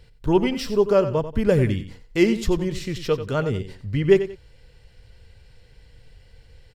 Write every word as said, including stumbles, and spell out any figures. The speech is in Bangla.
প্রবীণ সুরকার বাপ্পি লাহিড়ী এই ছবির শীর্ষক গানে বিবেক